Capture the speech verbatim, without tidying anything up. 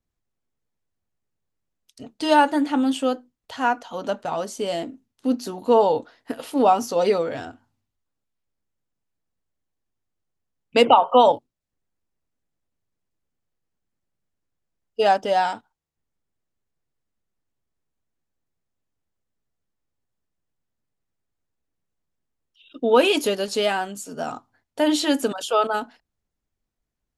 对啊，但他们说他投的保险不足够付完所有人，没保够。对啊，对啊，我也觉得这样子的。但是怎么说呢？